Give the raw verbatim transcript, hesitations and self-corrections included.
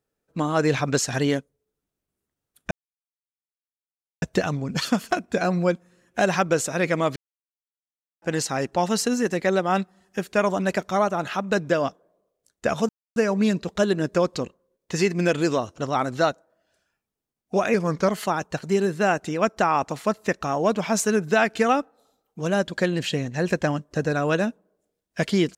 مع هذه الحبة السحرية التأمل. التأمل الحبة السحرية كما في فينيس هايبوثيسيس يتكلم عن افترض أنك قرأت عن حبة دواء تأخذها يوميا تقلل من التوتر، تزيد من الرضا، رضا عن الذات، وأيضا ترفع التقدير الذاتي والتعاطف والثقة وتحسن الذاكرة ولا تكلف شيئا. هل تتناولها؟ أكيد